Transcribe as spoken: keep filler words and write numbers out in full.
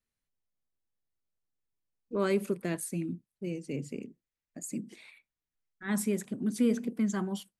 Lo va a disfrutar, sí, sí, sí, sí, así. Ah, sí, es que, sí, es que pensamos